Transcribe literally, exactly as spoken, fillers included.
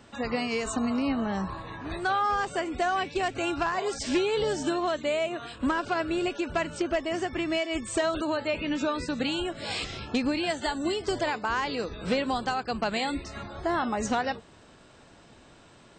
Já ganhei essa menina. Nossa, então aqui ó, tem vários filhos do rodeio, uma família que participa desde a primeira edição do rodeio aqui no João Sobrinho. E gurias, dá muito trabalho vir montar o acampamento? Tá, mas vale a